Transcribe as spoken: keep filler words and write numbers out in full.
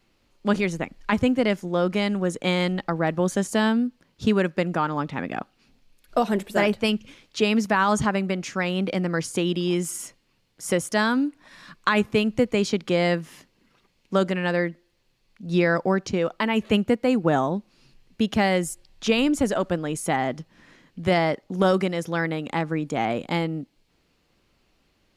Well, here's the thing. I think that if Logan was in a Red Bull system, he would have been gone a long time ago. Oh, one hundred percent. But I think James Vowles, having been trained in the Mercedes system, I think that they should give Logan another year or two. And I think that they will, because James has openly said that Logan is learning every day. And